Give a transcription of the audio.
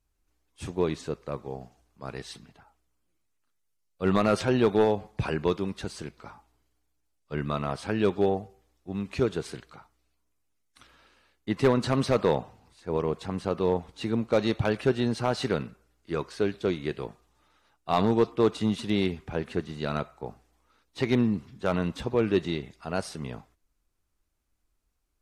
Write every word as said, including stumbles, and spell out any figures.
죽어 있었다고 말했습니다. 얼마나 살려고 발버둥 쳤을까? 얼마나 살려고 움켜졌을까? 이태원 참사도 세월호 참사도 지금까지 밝혀진 사실은 역설적이게도 아무것도 진실이 밝혀지지 않았고 책임자는 처벌되지 않았으며